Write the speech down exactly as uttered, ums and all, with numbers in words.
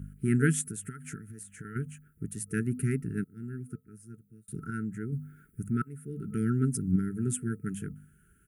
He enriched the structure of his church, which is dedicated in honor of the blessed Apostle Andrew, with manifold adornments and marvelous workmanship.